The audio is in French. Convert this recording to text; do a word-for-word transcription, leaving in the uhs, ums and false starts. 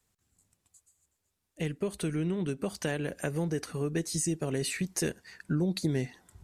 Elle porte le nom de Portal avant d'être rebaptisée par la suite Lonquimay.